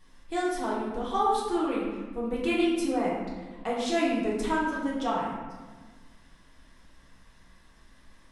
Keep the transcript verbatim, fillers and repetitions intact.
He'll tell you the whole story from beginning to end and show you the tongues of the giant.